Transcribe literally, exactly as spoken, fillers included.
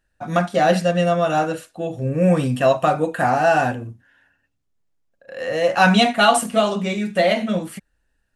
A maquiagem da minha namorada ficou ruim, que ela pagou caro. É, a minha calça que eu aluguei e o terno